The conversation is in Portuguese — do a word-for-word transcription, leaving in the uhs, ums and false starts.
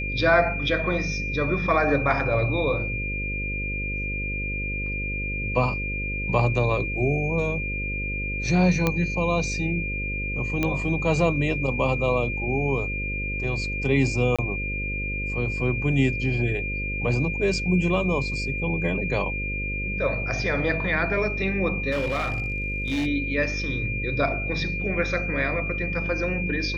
Já, já, conheci, já ouviu falar da Barra da Lagoa? Bar... Barra da Lagoa. Já, já ouvi falar assim. Eu fui no, fui no casamento na Barra da Lagoa, tem uns três anos. Foi, foi bonito de ver. Mas eu não conheço muito de lá não, só sei que é um lugar legal. Então, assim, a minha cunhada ela tem um hotel lá e, e assim, eu da, consigo conversar com ela para tentar fazer um preço